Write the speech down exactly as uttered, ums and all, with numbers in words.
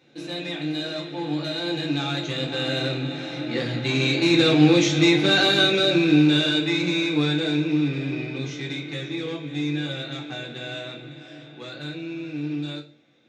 سمعنا قرآنا عجبا يهدي إلى الرشد فآمنا به ولن نشرك بربنا أحدا وأن